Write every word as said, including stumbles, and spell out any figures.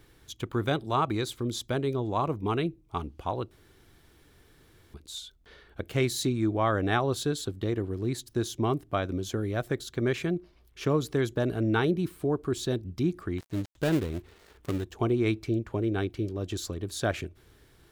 to prevent lobbyists from spending a lot of money on politics. A K C U R analysis of data released this month by the Missouri Ethics Commission shows there's been a ninety-four percent decrease in spending from the twenty eighteen twenty nineteen legislative session.